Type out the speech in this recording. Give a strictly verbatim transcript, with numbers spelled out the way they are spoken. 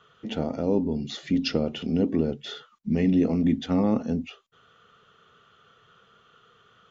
Later albums featured Niblett mainly on guitar and